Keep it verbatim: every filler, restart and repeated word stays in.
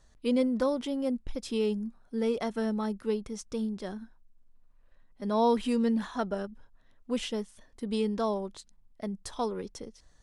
In indulging and pitying lay ever my greatest danger, and all human hubbub wisheth to be indulged and tolerated.